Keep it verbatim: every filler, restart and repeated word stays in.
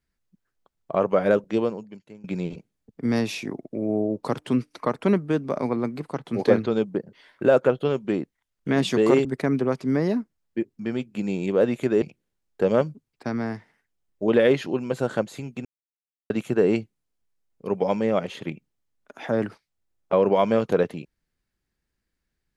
اربع علب جبن قول ب ميتين جنيه. ماشي. وكرتون كرتون البيض بقى ولا نجيب كرتونتين؟ وكرتون البيض. لا كرتون البيض. ماشي. والكارت بايه؟ بكام دلوقتي؟ مية. ب مية جنيه، يبقى دي كده ايه. تمام. تمام. والعيش قول مثلا خمسين جنيه، دي كده ايه اربعمية وعشرين حلو. او اربعمية وتلاتين.